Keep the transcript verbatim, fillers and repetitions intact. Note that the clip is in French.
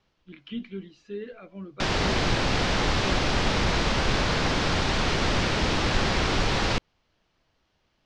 Il quitte le lycée avant le bac.